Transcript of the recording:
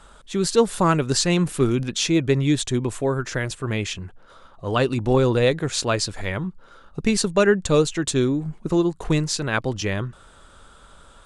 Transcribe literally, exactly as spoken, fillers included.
She was still fond of the same food that she had been used to before her transformation. A lightly boiled egg or slice of ham, a piece of buttered toast or two, with a little quince and apple jam.